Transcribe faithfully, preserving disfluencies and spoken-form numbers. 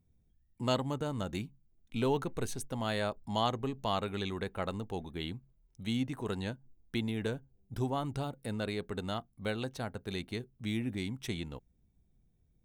നർമ്മദ നദി ലോകപ്രശസ്തമായ മാർബിൾ പാറകളിലൂടെ കടന്നുപോകുകയും വീതി കുറഞ്ഞ് പിന്നീട് ധുവാന്ധാർ എന്നറിയപ്പെടുന്ന വെള്ളച്ചാട്ടത്തിലേക്ക് വീഴുകയും ചെയ്യുന്നു.